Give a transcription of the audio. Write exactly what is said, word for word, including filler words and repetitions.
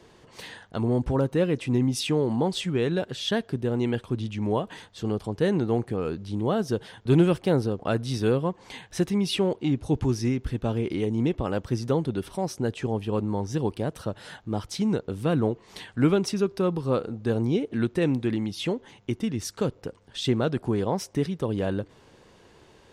Un moment pour la Terre est une émission mensuelle chaque dernier mercredi du mois sur notre antenne, donc euh, dinoise, de neuf heures quinze à dix heures. Cette émission est proposée, préparée et animée par la présidente de France Nature Environnement zéro quatre, Martine Vallon. Le vingt-six octobre dernier, le thème de l'émission était les SCOT, schéma de cohérence territoriale.